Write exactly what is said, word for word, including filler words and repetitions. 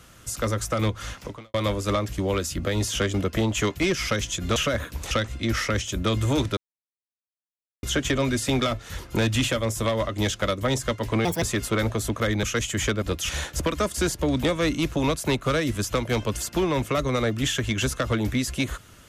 Z Kazachstanu pokonała Nowozelandki Wallace i Baines sześć do pięciu i sześć do trzech. i sześć do dwóch. Do trzeciej rundy singla dziś awansowała Agnieszka Radwańska, pokonując Lesję Curenko z Ukrainy sześć siedem do trzech. Sportowcy z południowej i północnej Korei wystąpią pod wspólną flagą na najbliższych Igrzyskach Olimpijskich